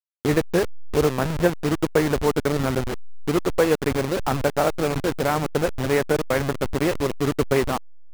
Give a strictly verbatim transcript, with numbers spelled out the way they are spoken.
எடுத்து ஒரு மஞ்சள் துருக்கு பையில போட்டுக்கிறது நல்லது. துருக்கு பை அப்படிங்கிறது அந்த காலத்துல வந்து கிராமத்துல நிறைய பேர் பயன்படுத்தக்கூடிய ஒரு துருக்கு பை தான்.